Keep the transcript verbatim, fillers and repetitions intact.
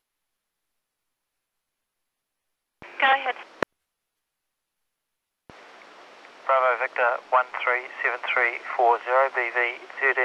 Go ahead. Bravo Victor one three seven three four zero B V thirteen.